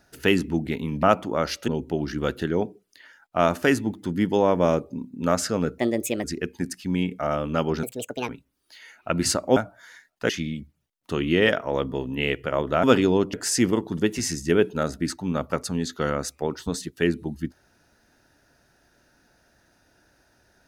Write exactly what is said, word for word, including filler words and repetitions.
Facebook je in, má tu až tri používateľov a Facebook tu vyvoláva násilné tendencie medzi etnickými a náboženskými skupinami. Aby sa o... či to je, alebo nie je pravda. Hovorilo, že si v roku dvetisícdevätnásť výskumná pracovníčka spoločnosti Facebook